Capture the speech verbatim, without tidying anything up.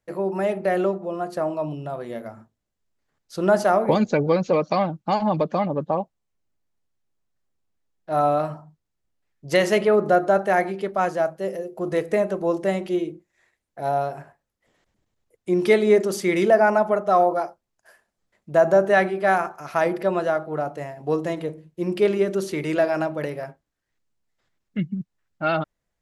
देखो, मैं एक डायलॉग बोलना चाहूंगा मुन्ना भैया का। सुनना चाहोगे? कौन सा कौन सा बताओ ना, हाँ हाँ बताओ ना बताओ। आ, जैसे कि वो दत्ता त्यागी के पास जाते को देखते हैं तो बोलते हैं कि आ, इनके लिए तो सीढ़ी लगाना पड़ता होगा। दादा त्यागी का हाइट का मजाक उड़ाते हैं, बोलते हैं कि इनके लिए तो सीढ़ी लगाना पड़ेगा। हाँ